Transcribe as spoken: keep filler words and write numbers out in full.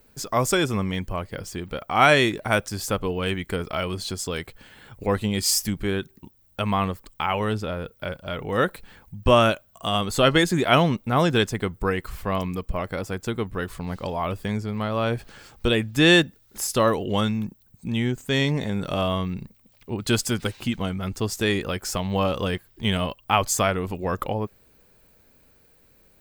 I'll say this on the main podcast too, but I had to step away because I was just like working a stupid amount of hours at, at, at work. But um, so I basically, I don't, not only did I take a break from the podcast, I took a break from like a lot of things in my life, but I did start one new thing, and um, just to like keep my mental state like somewhat like, you know, outside of work all the